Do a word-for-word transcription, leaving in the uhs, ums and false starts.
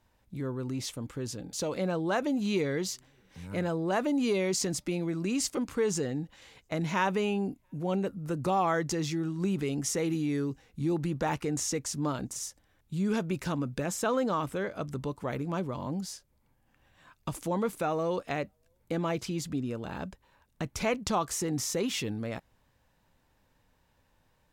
your release from prison. So in eleven years, yeah. in eleven years since being released from prison and having one of the guards as you're leaving say to you, you'll be back in six months, you have become a best-selling author of the book Righting My Wrongs, a former fellow at M I T's Media Lab, a TED Talk sensation, may I